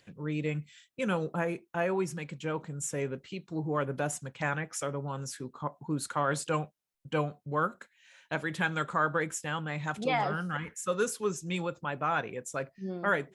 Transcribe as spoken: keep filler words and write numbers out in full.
reading. You know, I, I always make a joke and say the people who are the best mechanics are the ones who whose cars don't don't work. Every time their car breaks down, they have to yes. learn, right? So this was me with my body. It's like, mm. all right,